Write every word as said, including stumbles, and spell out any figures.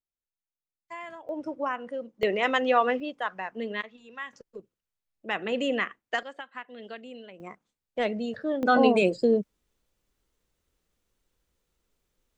ใช่ ต้องอุ้มทุกวัน คือเดี๋ยวเนี้ยมันยอมให้พี่จับแบบ หนึ่ง นาทีมากสุด ๆ แบบไม่ดิ้นอะ แต่ก็สักพักหนึ่งก็ดิ้น อะไรอย่างเงี้ย อยากดีขึ้น ตอนเด็ก ๆ คือ